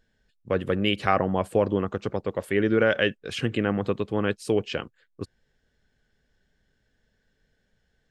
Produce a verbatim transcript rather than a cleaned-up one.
vagy, vagy négy hárommal fordulnak a csapatok a félidőre, egy, senki nem mondhatott volna egy szót sem.